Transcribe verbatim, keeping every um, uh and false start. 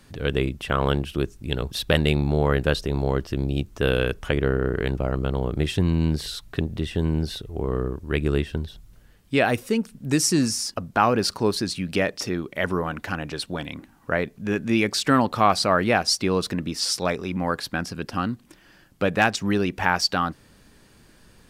Are they challenged with, you know, spending more, investing more to meet the tighter environmental emissions conditions or regulations? Yeah, I think this is about as close as you get to everyone kind of just winning, right? The the external costs are, yeah, steel is going to be slightly more expensive a ton, but that's really passed on.